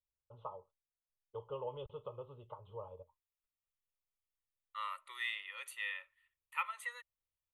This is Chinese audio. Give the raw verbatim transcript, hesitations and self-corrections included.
很少有割螺面是真的自己赶出来的。啊，对，而且他们现在